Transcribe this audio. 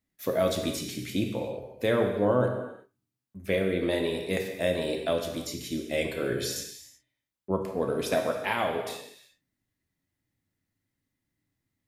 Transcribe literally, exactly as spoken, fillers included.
for L G B T Q people, there weren't very many, if any, L G B T Q anchors, reporters that were out